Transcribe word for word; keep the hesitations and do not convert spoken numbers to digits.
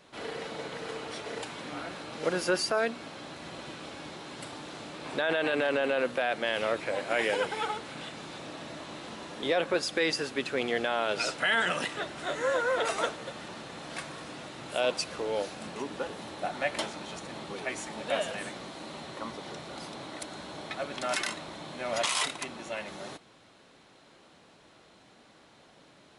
What is this side? No, no, no, no, no, no, Batman. Okay, I get it. You gotta put spaces between your Nas. Apparently. That's cool. That mechanism is just enticingly fascinating. I would not know how to keep in designing that.